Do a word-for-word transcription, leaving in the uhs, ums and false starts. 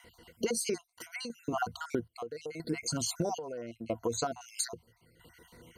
Det sitter vi med att det är liksom smålängder på samma sätt.